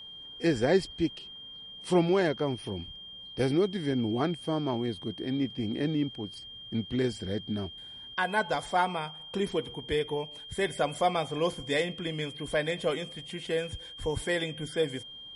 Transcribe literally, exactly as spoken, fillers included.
As I speak, from where I come from, there's not even one farmer who has got anything, any imports in place right now. Another farmer, Clifford Kupeko, said some farmers lost their implements to financial institutions for failing to service.